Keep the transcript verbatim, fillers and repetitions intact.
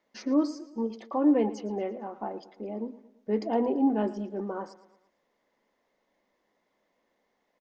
Schluss nicht konventionell erreicht werden, wird eine invasive Maßnahme